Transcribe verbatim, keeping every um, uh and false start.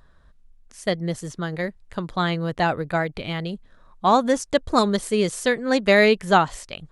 said Missus Munger, complying without regard to Annie. "All this diplomacy is certainly very exhausting."